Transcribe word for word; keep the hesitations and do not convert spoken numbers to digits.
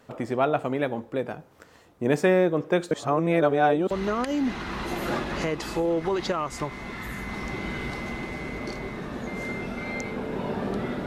participar la familia completa. Y en ese contexto, Xiaomi era de ellos. nine, head for Woolwich Arsenal.